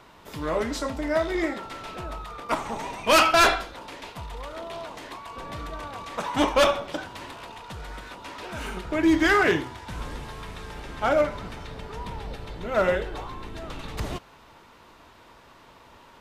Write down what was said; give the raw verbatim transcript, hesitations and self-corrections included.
Throwing something at me? What? What are you doing? I don't... Alright.